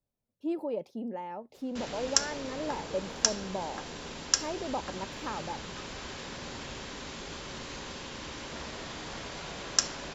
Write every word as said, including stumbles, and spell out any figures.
พี่คุยกับทีมแล้ว ทีมบอกว่า ว่านนั่นแหละเป็นคนบอก ให้ไปบอกกับนักข่าวแบบ